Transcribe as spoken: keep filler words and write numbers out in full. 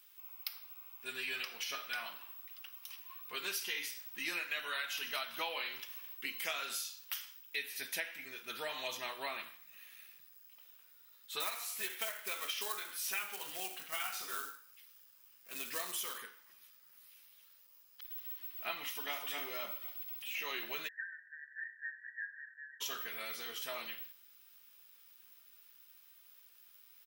then the unit will shut down. But in this case, the unit never actually got going because it's detecting that the drum was not running. So that's the effect of a shorted sample and hold capacitor in the drum circuit. I almost forgot to uh, show you when the circuit, as I was telling you.